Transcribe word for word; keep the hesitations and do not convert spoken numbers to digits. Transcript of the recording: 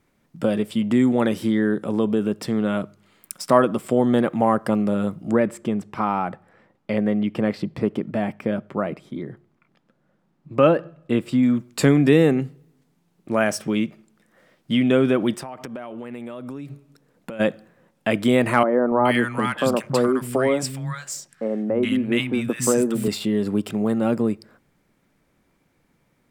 But if you do want to hear a little bit of the tune-up, start at the four-minute mark on the Redskins pod, and then you can actually pick it back up right here. But if you tuned in last week, you know that we talked about winning ugly, but again, how Aaron Rodgers Aaron can, turn, can a turn a phrase for us, and maybe, and maybe this is the phrase of this year is we can win ugly.